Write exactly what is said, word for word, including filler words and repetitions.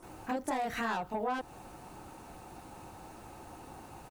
เข้าใจค่ะเพราะว่า